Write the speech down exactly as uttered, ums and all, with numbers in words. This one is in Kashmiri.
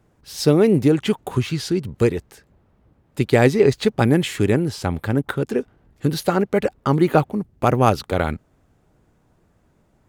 سٲنۍ دل چھ خوشی سۭتۍ بٔرتھ تکیاز أسۍ چھ پننین شرین سمکھنہٕ خٲطرٕ ہندوستان پیٹھٕ امریکہ کن پرواز کران۔